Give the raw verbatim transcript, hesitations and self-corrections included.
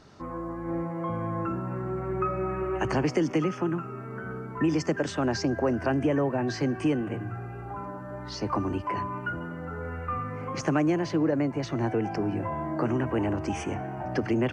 A través del teléfono, miles de personas se encuentran, dialogan, se entienden, se comunican. Esta mañana seguramente ha sonado el tuyo, con una buena noticia. Tu primer